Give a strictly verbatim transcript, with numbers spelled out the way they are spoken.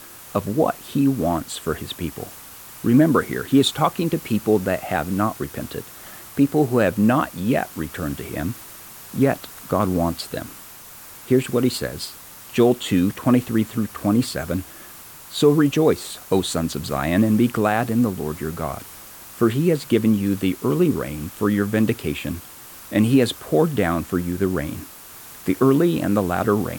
of what he wants for his people. Remember here, he is talking to people that have not repented, people who have not yet returned to him, yet God wants them. Here's what he says, Joel two, twenty-three through twenty-seven, "So rejoice, O sons of Zion, and be glad in the Lord your God. For he has given you the early rain for your vindication, and he has poured down for you the rain, the early and the latter rain.